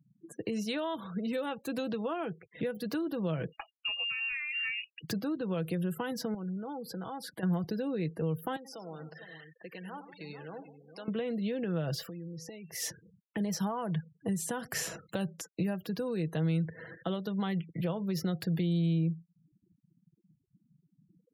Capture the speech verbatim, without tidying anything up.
It's your, you have to do the work. You have to do the work. To do the work, you have to find someone who knows and ask them how to do it, or find someone that can help you, you know? Don't blame the universe for your mistakes. And it's hard, and it sucks, but you have to do it. I mean, a lot of my job is not to be